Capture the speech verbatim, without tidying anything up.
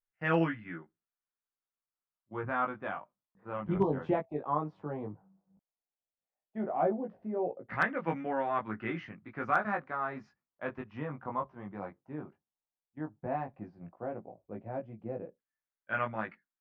tell you, without a doubt. People inject it on stream. Dude, I would feel kind of a moral obligation because I've had guys at the gym come up to me and be like, dude, your back is incredible. Like, how'd you get it? And I'm like,